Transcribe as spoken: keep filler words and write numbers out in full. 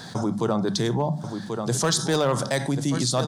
we put on the table. We put on the, the first table. pillar of equity is not